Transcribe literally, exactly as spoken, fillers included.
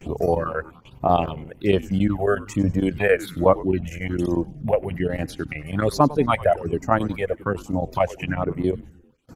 or um, if you were to do this, what would you, what would your answer be? You know, something like that, where they're trying to get a personal question out of you.